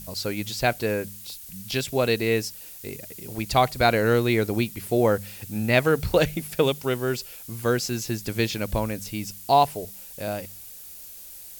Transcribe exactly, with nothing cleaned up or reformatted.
So you just have to, just what it is. We talked about it earlier the week before. Never play Phillip Rivers versus his division opponents. He's awful. Uh,